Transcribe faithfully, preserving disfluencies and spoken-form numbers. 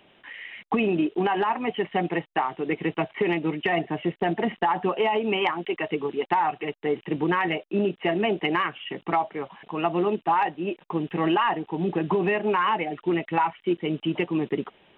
Quindi un allarme c'è sempre stato, decretazione d'urgenza c'è sempre stato e ahimè anche categorie target. Il Tribunale inizialmente nasce proprio con la volontà di controllare o comunque governare alcune classi sentite come pericolose.